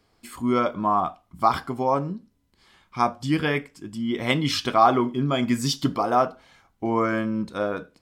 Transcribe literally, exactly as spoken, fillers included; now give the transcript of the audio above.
früher immer wach geworden, habe direkt die Handystrahlung in mein Gesicht geballert und äh,